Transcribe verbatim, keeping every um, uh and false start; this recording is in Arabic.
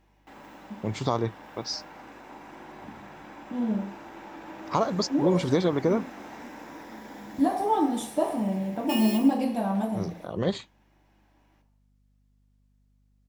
ونشوط عليها بس. امم. حلقة بس دول ما شفتهاش قبل كده. لا طبعا انا شفتها يعني، طبعا هي مهمه جدا عامه. ماشي.